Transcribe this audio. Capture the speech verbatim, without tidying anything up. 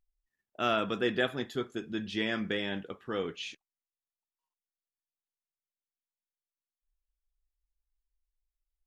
Uh, but they definitely took the, the jam band approach.